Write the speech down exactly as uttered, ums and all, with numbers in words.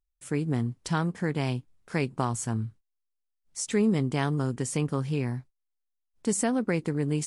Friedman, Tom Curday, Craig Balsam. Stream and download the single here. To celebrate the release